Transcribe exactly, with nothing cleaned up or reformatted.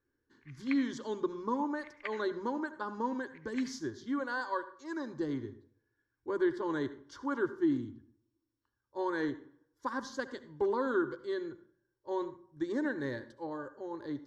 views on the moment, on a moment-by-moment basis. You and I are inundated, whether it's on a Twitter feed, on a five-second blurb in on the internet, or on a